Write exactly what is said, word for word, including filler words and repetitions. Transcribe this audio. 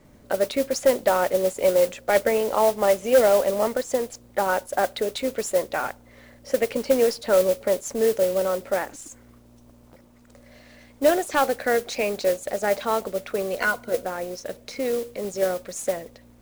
of a two percent dot in this image by bringing all of my zero and one percent dots up to a two percent dot, so the continuous tone will print smoothly when on press. Notice how the curve changes as I toggle between the output values of two and zero percent.